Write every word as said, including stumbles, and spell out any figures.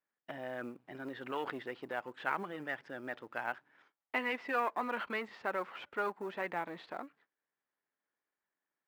Um, en dan is het logisch dat je daar ook samen in werkt uh, met elkaar. En heeft u al andere gemeentes daarover gesproken, hoe zij daarin staan?